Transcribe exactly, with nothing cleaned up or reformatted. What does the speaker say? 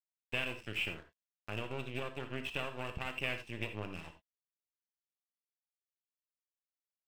That is for sure. I know those of you out there who reached out and want a podcast, you're getting one now.